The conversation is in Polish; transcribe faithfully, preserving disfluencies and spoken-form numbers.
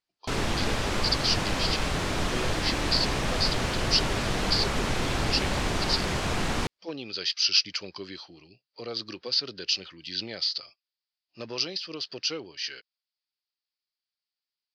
Około dziewiętnasta trzydzieści pojawił się na scenie bastard, przebrany w scepowym najwyżej chórowcy. Po nim zaś przyszli członkowie chóru oraz grupa serdecznych ludzi z miasta. Nabożeństwo rozpoczęło się